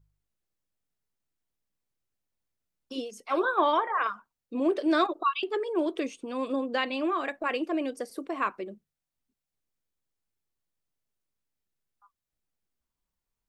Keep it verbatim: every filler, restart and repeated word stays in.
Isso, é uma hora. Muito, não, quarenta minutos. Não, não dá nem uma hora, quarenta minutos, é super rápido.